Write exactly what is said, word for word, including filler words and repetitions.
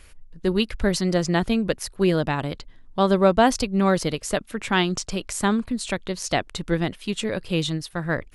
but the weak person does nothing but squeal about it, while the robust ignores it except for trying to take some constructive step to prevent future occasions for hurt.